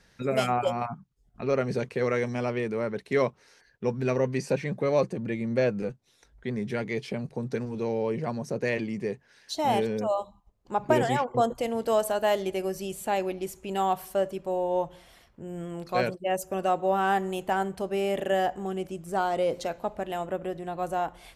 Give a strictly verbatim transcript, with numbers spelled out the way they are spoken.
Allora allora mi sa che è ora che me la vedo, eh, perché io l'ho v l'avrò vista cinque volte Breaking Bad, quindi già che c'è un contenuto, diciamo, satellite, ehm, Certo, ma poi pure non è se un contenuto satellite così, sai, quegli spin-off tipo mm, cose che certo, escono dopo anni, tanto per monetizzare, cioè qua parliamo proprio di una cosa,